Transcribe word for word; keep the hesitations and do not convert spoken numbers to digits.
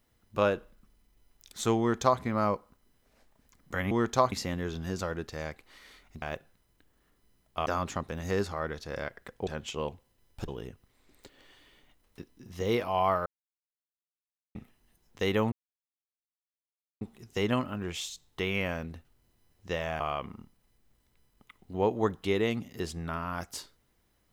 But, so we're talking about Bernie, we're talking Sanders and his heart attack, and that, uh, Donald Trump and his heart attack potential. They are, they don't, they don't understand that um, what we're getting is not